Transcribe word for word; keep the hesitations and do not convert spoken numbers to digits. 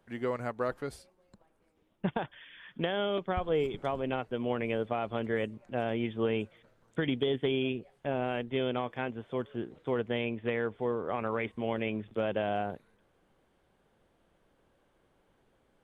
Do you go and have breakfast? No, probably probably not the morning of the five hundred. Uh, usually pretty busy uh, doing all kinds of sorts of sort of things there for on our race mornings, but uh,